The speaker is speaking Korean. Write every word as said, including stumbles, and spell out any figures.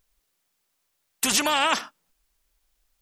뜨지 마!